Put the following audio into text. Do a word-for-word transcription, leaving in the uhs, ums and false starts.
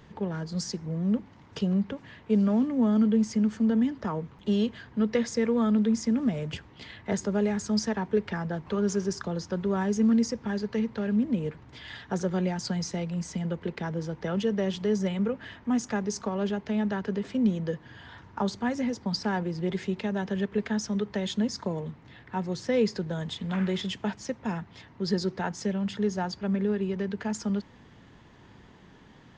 matriculados no segundo, quinto e nono ano do ensino fundamental e no terceiro ano do ensino médio. Esta avaliação será aplicada a todas as escolas estaduais e municipais do território mineiro. As avaliações seguem sendo aplicadas até o dia dez de dezembro, mas cada escola já tem a data definida. Aos pais e responsáveis, verifique a data de aplicação do teste na escola. A você, estudante, não deixe de participar. Os resultados serão utilizados para a melhoria da educação do